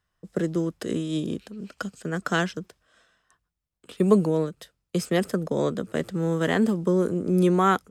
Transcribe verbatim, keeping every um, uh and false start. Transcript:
придут и там, как-то накажут. Либо голод и смерть от голода. Поэтому вариантов было нема